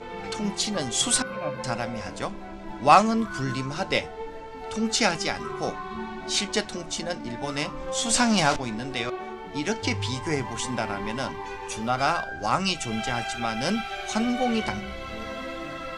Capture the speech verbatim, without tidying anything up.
통치는 수상이라는 사람이 하죠. 왕은 군림하되 통치하지 않고 실제 통치는 일본의 수상이 하고 있는데요. 이렇게 비교해 보신다라면은 주나라 왕이 존재하지만은 환공이 당